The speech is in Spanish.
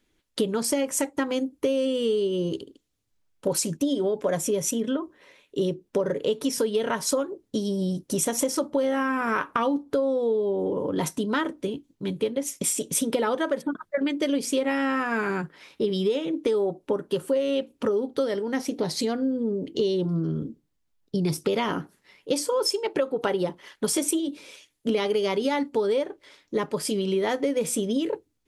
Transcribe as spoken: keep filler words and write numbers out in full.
que no sea exactamente positivo, por así decirlo, eh, por X o Y razón, y quizás eso pueda auto lastimarte, ¿me entiendes? Si- sin que la otra persona realmente lo hiciera evidente o porque fue producto de alguna situación em, inesperada. Eso sí me preocuparía. No sé si le agregaría al poder la posibilidad de decidir